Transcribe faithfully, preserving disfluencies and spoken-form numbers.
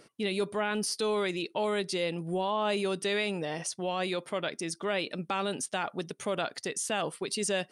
you know, your brand story, the origin, why you're doing this, why your product is great, and balance that with the product itself, which is a